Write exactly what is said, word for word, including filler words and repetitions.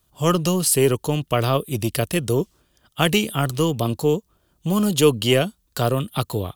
ᱦᱚᱲᱫᱚ ᱥᱮᱨᱚᱠᱚᱢ ᱯᱟᱲᱦᱟᱣ ᱤᱫᱤ ᱠᱟᱛᱮᱫ ᱫᱚ ᱟᱹᱰᱤ ᱟᱸᱴ ᱫᱚ ᱵᱟᱝᱠᱚ ᱢᱚᱱᱚᱡᱳᱜᱽ ᱜᱮᱭᱟ ᱠᱟᱨᱚᱱ ᱟᱠᱚᱣᱟᱜ